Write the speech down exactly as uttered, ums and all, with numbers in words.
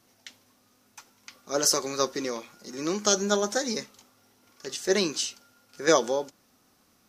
Olha só como tá o pneu, ó. Ele não tá dentro da lataria. Tá diferente. Quer ver, ó? Vou